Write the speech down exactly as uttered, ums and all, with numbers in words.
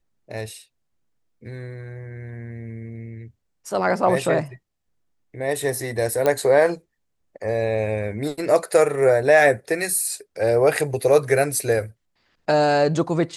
ماشي. مم... اسأل حاجة صعبة ماشي يا شوية. سيدي. ماشي يا سيدي، هسألك سؤال. آه مين أكتر لاعب تنس آه واخد بطولات جراند سلام؟ آه جوكوفيتش.